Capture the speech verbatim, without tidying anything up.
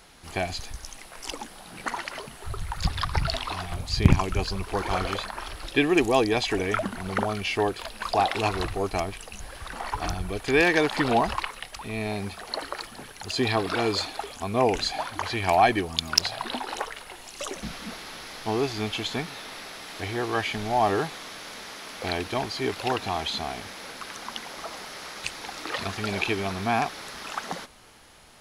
test. Uh, see how he does on the portages. Did really well yesterday on the one short flat lever portage. Uh, but today I got a few more, and we'll see how it does on those. We'll see how I do on those. Well, this is interesting. I hear rushing water, but I don't see a portage sign. Nothing indicated on the map.